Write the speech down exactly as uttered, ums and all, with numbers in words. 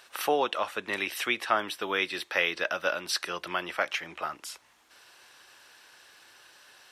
Ford offered nearly three times the wages paid at other unskilled manufacturing plants.